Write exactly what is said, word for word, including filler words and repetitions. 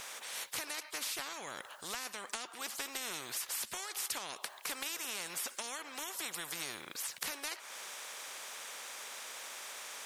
Connect the shower, lather up with the news, sports talk, comedians, or movie reviews. Connect